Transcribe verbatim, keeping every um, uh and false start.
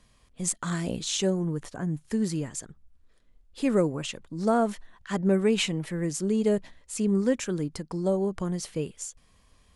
His eyes shone with enthusiasm. Hero worship, love, admiration for his leader seemed literally to glow upon his face.